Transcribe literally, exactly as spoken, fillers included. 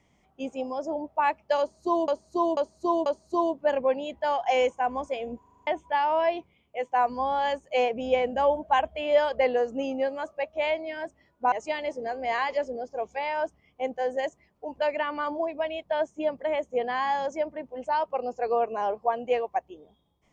Hicimos un pacto súper, súper, súper, súper bonito. Eh, estamos en fiesta hoy. Estamos eh, viviendo un partido de los niños más pequeños, vacaciones, unas medallas, unos trofeos. Entonces, un programa muy bonito, siempre gestionado, siempre impulsado por nuestro gobernador Juan Diego Patiño.